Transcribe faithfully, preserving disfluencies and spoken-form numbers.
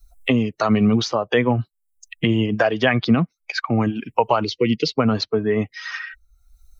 Eh, también me gustaba Tego, eh, Daddy Yankee, ¿no? Que es como el, el papá de los pollitos. Bueno, después de,